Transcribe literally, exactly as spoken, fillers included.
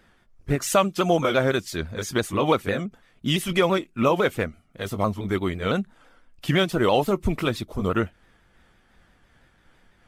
백삼 점 오 메가헤르츠 에스비에스 러브 에프엠, 이수경의 러브 에프엠에서 방송되고 있는 김현철의 어설픈 클래식 코너를